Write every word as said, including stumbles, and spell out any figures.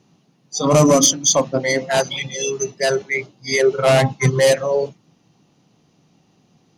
Several versions of the name have been used: Galbraith, Gael, Ra, Gallero.